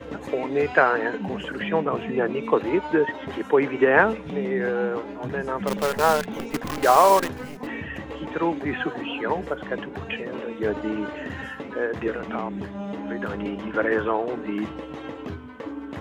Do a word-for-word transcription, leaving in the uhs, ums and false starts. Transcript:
On est en construction dans une année COVID, ce qui n'est pas évident, mais euh, on a un entrepreneur qui est débrouillard et qui, qui trouve des solutions, parce qu'à tout bout de chaîne, il y a des, euh, des retards dans les livraisons, des